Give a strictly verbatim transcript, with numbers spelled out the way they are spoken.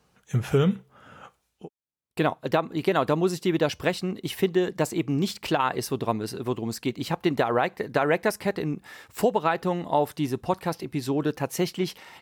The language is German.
im Film. Genau, da, genau, da muss ich dir widersprechen. Ich finde, dass eben nicht klar ist, worum es, worum es geht. Ich habe den Direct, Director's Cut in Vorbereitung auf diese Podcast-Episode tatsächlich